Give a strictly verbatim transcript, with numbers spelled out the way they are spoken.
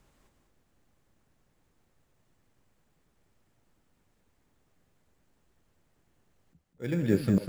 Öyle mi diyorsun?